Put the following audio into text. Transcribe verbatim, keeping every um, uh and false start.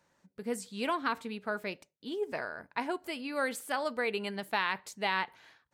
because you don't have to be perfect either. I hope that you are celebrating in the fact that